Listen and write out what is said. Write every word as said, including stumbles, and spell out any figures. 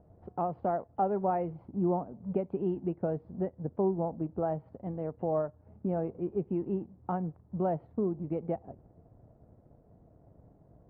I'll start. Otherwise, you won't get to eat because the, the food won't be blessed, and therefore, you know, if you eat unblessed food, you get de